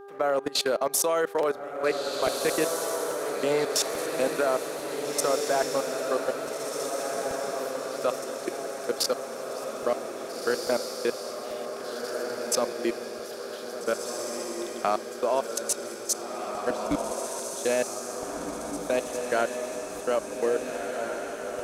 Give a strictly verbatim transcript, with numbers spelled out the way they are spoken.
Baralicia. I'm sorry for always being late with my ticket, games, and uh, started back on the program. Stuff to do. So, very happy to some people. But, uh, the office, Jen, thank you, God, for up work.